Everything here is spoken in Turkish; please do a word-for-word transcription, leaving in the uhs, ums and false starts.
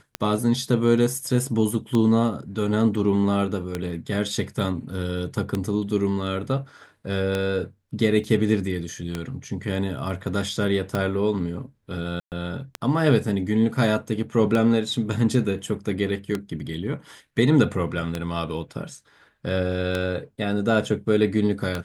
Bazen işte böyle stres bozukluğuna dönen durumlarda böyle gerçekten e, takıntılı durumlarda e, gerekebilir diye düşünüyorum. Çünkü hani arkadaşlar yeterli olmuyor. E, ama evet hani günlük hayattaki problemler için bence de çok da gerek yok gibi geliyor. Benim de problemlerim abi o tarz. E, yani daha çok böyle günlük hayat.